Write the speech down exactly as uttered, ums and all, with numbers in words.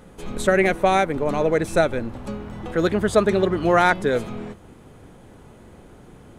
starting at five and going all the way to seven. If you're looking for something a little bit more active,